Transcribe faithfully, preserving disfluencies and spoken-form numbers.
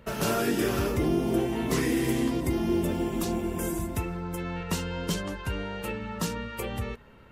Haya uwingu.